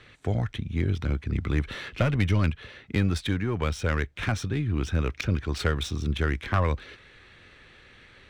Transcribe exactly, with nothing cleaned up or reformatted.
forty years now, can you believe? Glad to be joined in the studio by Sarah Cassidy, who is Head of Clinical Services, and Jerry Carroll,